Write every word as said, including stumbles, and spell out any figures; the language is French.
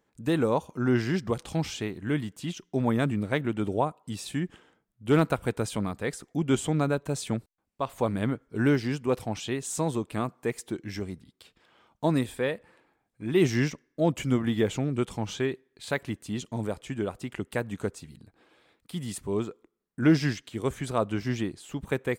Dès lors, le juge doit trancher le litige au moyen d'une règle de droit issue de l'interprétation d'un texte ou de son adaptation. Parfois même, le juge doit trancher sans aucun texte juridique. En effet, les juges ont une obligation de trancher chaque litige en vertu de l'article quatre du Code civil, qui dispose « Le juge qui refusera de juger sous prétexte